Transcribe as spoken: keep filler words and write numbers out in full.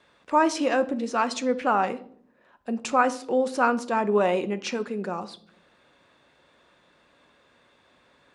Twice he opened his eyes to reply, and twice all sounds died away in a choking gasp.